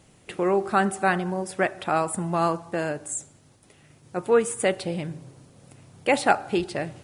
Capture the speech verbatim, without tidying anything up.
to all kinds of animals, reptiles and wild birds. A voice said to him, "Get up, Peter,